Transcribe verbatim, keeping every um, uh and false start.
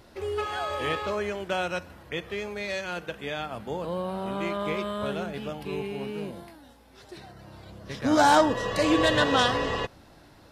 Ito yung darat, ito yung may uh, iaabot. Oh, hindi Kate pala, hindi ibang Kate. Grupo to. Wow, kayo na naman.